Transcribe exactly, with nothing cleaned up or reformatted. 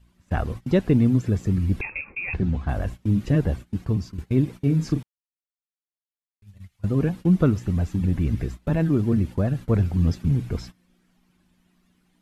Ya tenemos las semillitas remojadas, hinchadas y con su gel en su en la licuadora junto a los demás ingredientes para luego licuar por algunos minutos.